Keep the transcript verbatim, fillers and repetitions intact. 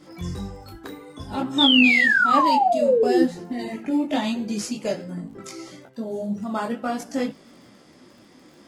अब हमने हर एक के ऊपर टू टाइम डीसी करना है। तो हमारे पास था